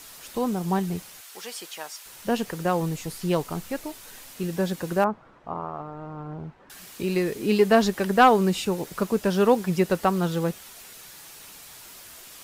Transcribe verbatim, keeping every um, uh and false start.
что он нормальный уже сейчас. Даже когда он еще съел конфету, или даже когда, а, или, или даже когда он еще какой-то жирок где-то там на животе.